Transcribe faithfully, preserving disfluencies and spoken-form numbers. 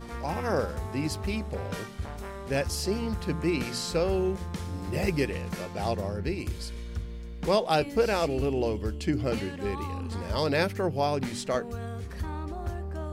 are these people that seem to be so negative about R Vs? Well, I put out a little over two hundred videos now, and after a while you start